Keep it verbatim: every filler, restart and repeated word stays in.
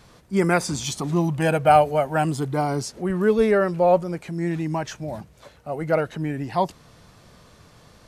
E M S is just a little bit about what REMSA does. We really are involved in the community much more. Uh, we got our community health